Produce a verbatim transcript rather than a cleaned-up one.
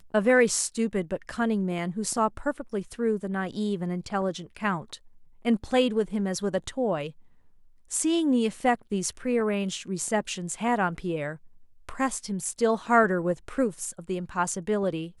A very stupid but cunning man who saw perfectly through the naive and intelligent Count, and played with him as with a toy. Seeing the effect these prearranged receptions had on Pierre, pressed him still harder with proofs of the impossibility